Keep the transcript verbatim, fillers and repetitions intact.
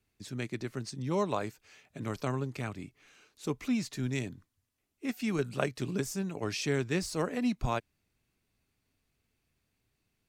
who make a difference in your life and Northumberland County. So please tune in. If you would like to listen or share this or any podcast,